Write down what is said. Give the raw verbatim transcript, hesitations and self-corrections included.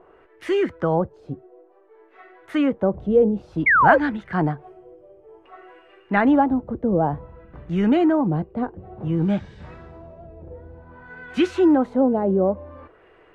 つゆと落ち、つゆと消えにし我が身かな。なにわのことは夢のまた夢。自身の生涯を